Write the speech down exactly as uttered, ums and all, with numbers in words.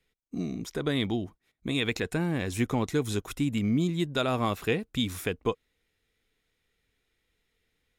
Hum, c'était bien beau. Mais avec le temps, ce vieux compte-là vous a coûté des milliers de dollars en frais, puis vous ne faites pas